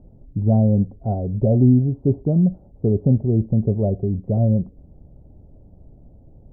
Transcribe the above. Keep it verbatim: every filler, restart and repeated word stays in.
giant uh, deluge system. So essentially think of like a giant